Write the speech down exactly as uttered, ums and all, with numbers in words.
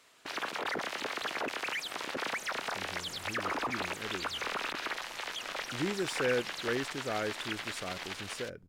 Jesus said, raised his eyes to his disciples and said,